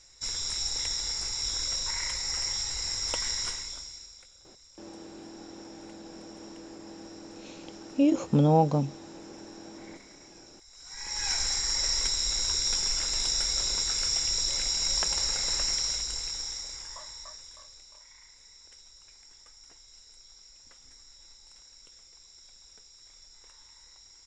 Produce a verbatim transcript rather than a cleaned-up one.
Их много.